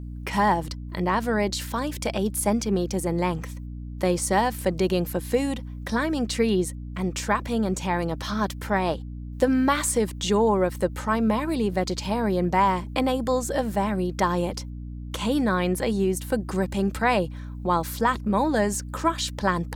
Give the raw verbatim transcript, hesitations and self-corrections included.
curved and average five to eight centimeters in length. They serve for digging for food, climbing trees, and trapping and tearing apart prey. The massive jaw of the primarily vegetarian bear enables a varied diet. Canines are used for gripping prey, while flat molars crush plant